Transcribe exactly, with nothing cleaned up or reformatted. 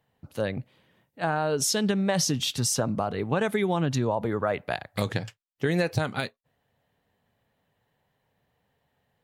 thing. Uh, send a message to somebody. Whatever you want to do, I'll be right back. Okay. During that time, I...